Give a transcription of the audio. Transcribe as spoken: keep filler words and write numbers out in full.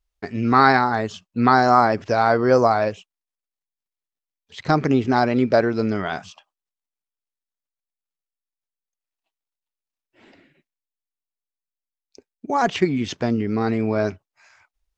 in my eyes, my life, that I realized this company's not any better than the rest. Watch who you spend your money with.